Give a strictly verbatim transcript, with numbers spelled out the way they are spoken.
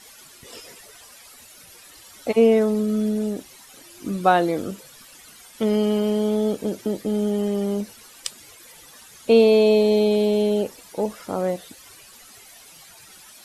Em, vale. Mm, mm, mm, mm. Eh, uf, a ver.